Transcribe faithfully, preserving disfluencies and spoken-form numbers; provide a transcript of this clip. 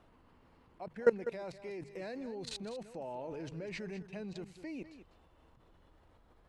Up here in the Cascades, annual snowfall is measured in tens of feet.